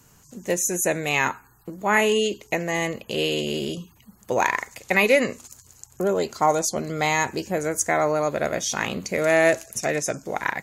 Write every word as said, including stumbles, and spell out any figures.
this is a matte white and then a black. And I didn't really call this one matte because it's got a little bit of a shine to it. So I just said black.